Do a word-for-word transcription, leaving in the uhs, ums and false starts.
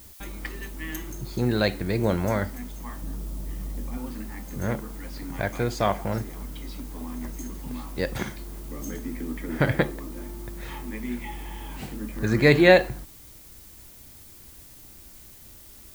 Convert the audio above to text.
You seem to like the big one more. Oh, back to the soft one. Yep. Is it good yet?